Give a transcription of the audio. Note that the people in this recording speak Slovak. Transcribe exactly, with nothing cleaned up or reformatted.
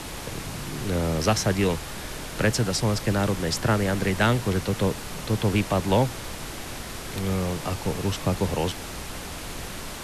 zasadil predseda Slovenskej národnej strany Andrej Danko, že toto, toto vypadlo ako Rusko ako hrozbu.